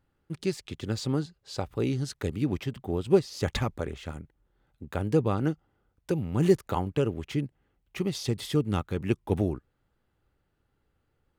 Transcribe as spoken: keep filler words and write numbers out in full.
أکس کچنس منٛز صفٲیی ہنٛز کٔمی وچھتھ گوس بہٕ سیٹھاہ پریشان۔ گندٕ بانہٕ تہٕ ملٕتھ کاونٹر وٕچھنۍ چھ مےٚ سیٚد سیوٚد ناقابل قبول۔